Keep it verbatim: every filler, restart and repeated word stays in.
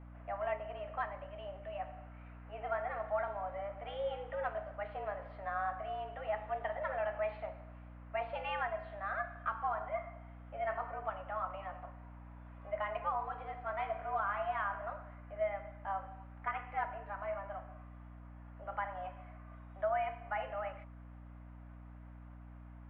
எவ்வளோ டிகிரி இருக்கோ அந்த டிகிரி இன்டூ எஃப். இது வந்து நம்ம போடும்போது த்ரீ இன்டூ நம்மளுக்கு கொஸ்டின் வந்துருச்சுன்னா த்ரீ இன்டூ எஃப்ன்றது நம்மளோட கொஸ்டின் கொஸ்டினே வந்துருச்சுன்னா அப்போ வந்து இது நம்ம ப்ரூவ் பண்ணிட்டோம் அப்படின்னு அர்த்தம். இது கண்டிப்பாக ஹோமோஜினஸ் வந்தால் இது ப்ரூவ் ஆகவே ஆகணும். இது கரெக்டு அப்படின்ற மாதிரி வந்துடும். இப்போ பாருங்க, to F by to X